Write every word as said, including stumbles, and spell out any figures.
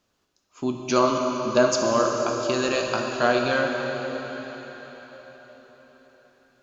Fu John Densmore a chiedere a Krieger